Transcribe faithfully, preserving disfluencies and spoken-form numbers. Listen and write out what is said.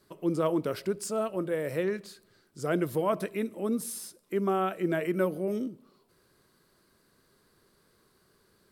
unser Unterstützer, und er hält seine Worte in uns immer in Erinnerung.